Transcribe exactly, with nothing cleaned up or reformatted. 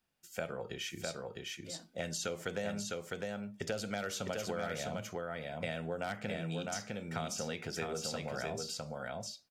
federal issues, federal issues. Yeah. And so for them, and so for them, it doesn't matter so much where I am, so much where I am. And we're not going to, and we're not going to constantly because they live somewhere else, they live somewhere else.